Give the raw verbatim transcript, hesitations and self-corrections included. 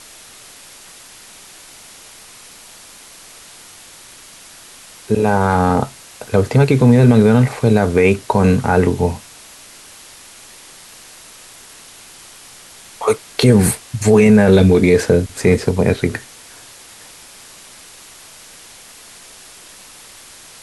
La, la última que comí del McDonald's fue la bacon algo. ¡Ay, qué bu- buena la hamburguesa! Sí, se fue rica.